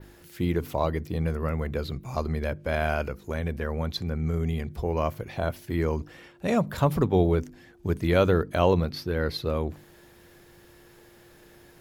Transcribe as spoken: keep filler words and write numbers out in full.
feet of fog at the end of the runway doesn't bother me that bad. I've landed there once in the Mooney and pulled off at half field. I think I'm comfortable with, with the other elements there, so